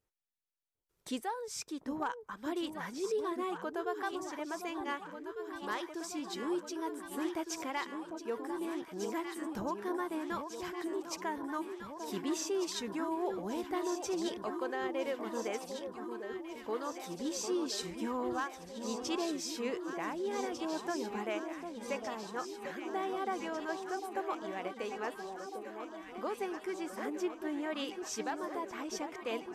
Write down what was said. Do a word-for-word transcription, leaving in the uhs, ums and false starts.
起算式とはあまり馴染みがない言葉かもしれませんが、毎年じゅういちがつついたちから翌年にがつとおかまでのひゃくにちかんの厳しい修行を終えた後に行われるものです。この厳しい修行は日蓮宗大荒行と呼ばれ、世界の三大荒行の一つとも言われています。ごぜんくじさんじゅっぷんより柴又帝釈天